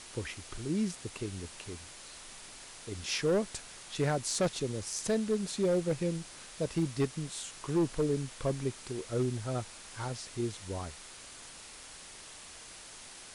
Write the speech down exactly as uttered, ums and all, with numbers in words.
for she pleased the King of Kings. In short, she had such an ascendancy over him that he didn't scruple in public to own her as his wife.